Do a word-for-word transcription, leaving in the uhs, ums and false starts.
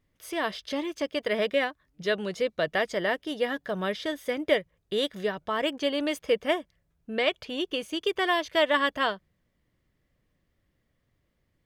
से आश्चर्यचकित रह गया जब मुझे पता चला कि यह कमर्शियल सेंटर एक व्यापारिक जिले में स्थित है। मैं ठीक इसी की तलाश कर रहा था।